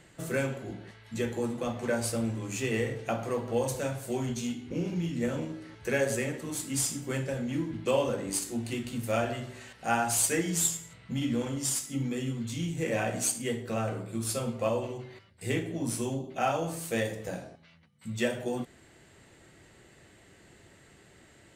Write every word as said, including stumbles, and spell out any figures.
Franco, de acordo com a apuração do G E, a proposta foi de um milhão trezentos e cinquenta mil dólares, o que equivale a seis milhões e meio de reais. E é claro que o São Paulo recusou a oferta. De acordo